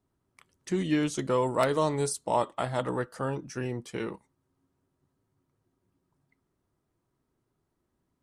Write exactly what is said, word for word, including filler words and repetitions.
Two years ago, right on this spot, I had a recurrent dream too.